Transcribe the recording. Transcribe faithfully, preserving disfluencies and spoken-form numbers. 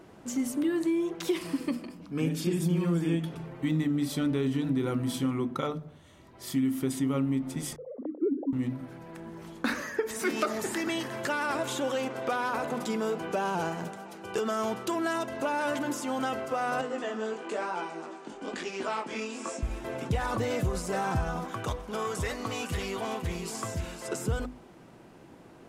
Métis Music. Métis Music. Une émission des jeunes de la mission locale sur le festival Métis. C'est mes graves, j'aurais pas contre qui me bat. Demain on tourne la page, même si on n'a pas les mêmes cas. On criera peace, et gardez vos armes quand nos ennemis crieront peace. Ça sonne.